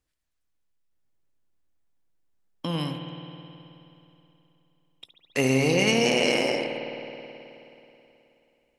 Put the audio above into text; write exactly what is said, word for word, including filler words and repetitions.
うん。ええ